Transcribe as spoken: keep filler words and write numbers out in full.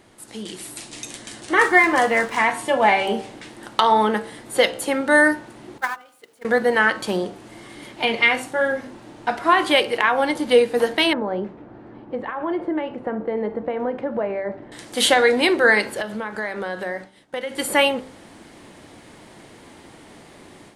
Peace. My grandmother passed away on September, Friday, September the nineteenth. And as for a project that I wanted to do for the family, is I wanted to make something that the family could wear to show remembrance of my grandmother, but at the same